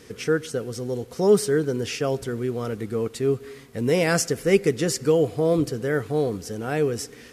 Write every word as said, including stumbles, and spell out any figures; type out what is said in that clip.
a church that was a little closer than the shelter we wanted to go to, and they asked if they could just go home to their homes. And I was